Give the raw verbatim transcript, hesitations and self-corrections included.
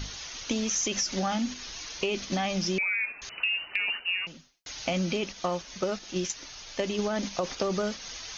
T six one eight nine zero and date of birth is thirty-first October